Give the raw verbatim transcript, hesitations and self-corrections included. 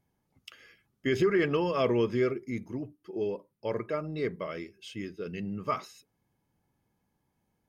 Beth yw'r enw a roddir i grŵp o organebau sydd yn unfath?